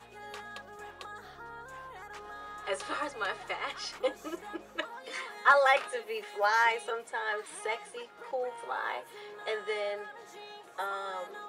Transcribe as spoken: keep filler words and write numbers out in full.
As far as my fashion, I like to be fly sometimes, sexy, cool fly, and then um,